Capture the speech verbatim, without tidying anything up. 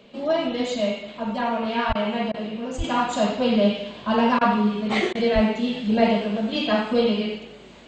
Due invece abbiamo le aree a media pericolosità, cioè quelle allagabili per, per eventi di media probabilità, quelle che